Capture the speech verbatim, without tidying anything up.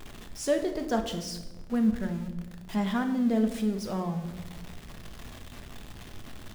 So did the Duchess, whimpering, her hand in Delafield's arm.